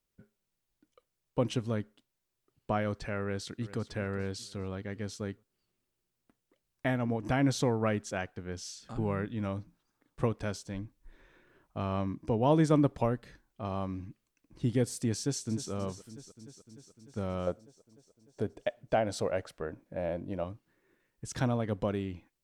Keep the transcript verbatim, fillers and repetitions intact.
bunch of like bioterrorists or eco-terrorists or like I guess like animal dinosaur rights activists uh-huh. who are, you know, protesting. Um, but while he's on the park, um, he gets the assistance of the the dinosaur expert, and you know, it's kind of like a buddy